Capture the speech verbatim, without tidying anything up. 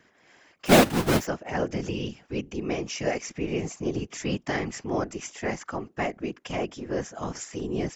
Caregivers of elderly with dementia experience nearly three times more distress compared with caregivers of seniors